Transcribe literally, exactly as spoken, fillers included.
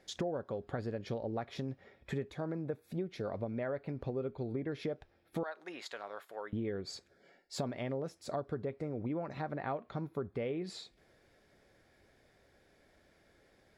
historical presidential election to determine the future of American political leadership for at least another four years. Some analysts are predicting we won't have an outcome for days,